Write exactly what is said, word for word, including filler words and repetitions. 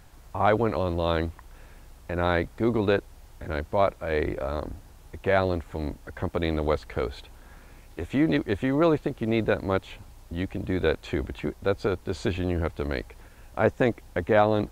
I went online and I Googled it, and I bought a, um, a gallon from a company in the West Coast. If you, need, if you really think you need that much, you can do that too, but you, that's a decision you have to make. I think a gallon